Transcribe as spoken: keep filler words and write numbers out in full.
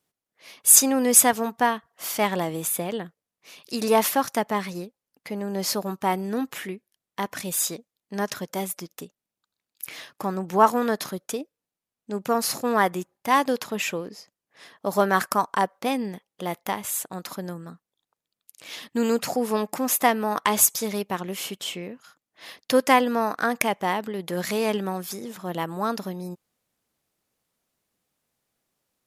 Si nous ne savons pas faire la vaisselle, il y a fort à parier que nous ne saurons pas non plus apprécier notre tasse de thé. Quand nous boirons notre thé, nous penserons à des tas d'autres choses, remarquant à peine la tasse entre nos mains. Nous nous trouvons constamment aspirés par le futur, totalement incapables de réellement vivre la moindre minute.